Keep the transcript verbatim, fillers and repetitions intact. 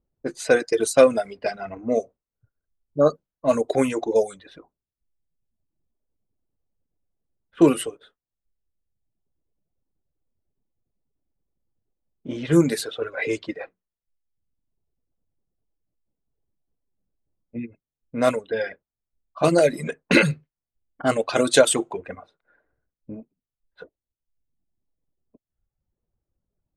設置されてるサウナみたいなのも、なあの、混浴が多いんですよ。そうですそうです。いるんですよ、それが平気で。うん。なので、かなりね、あの、カルチャーショックを受けます。うん。そ